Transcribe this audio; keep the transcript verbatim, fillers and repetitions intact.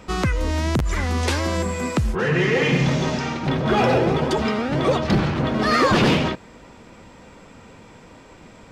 Ready? Go!